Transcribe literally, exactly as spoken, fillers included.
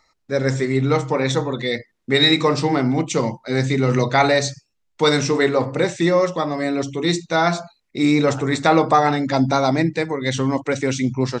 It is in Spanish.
de recibirlos por eso, porque vienen y consumen mucho. Es decir, los locales pueden subir los precios cuando vienen los turistas y los turistas lo pagan encantadamente porque son unos precios incluso